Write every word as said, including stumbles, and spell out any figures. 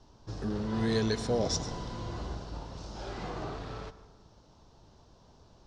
really fast.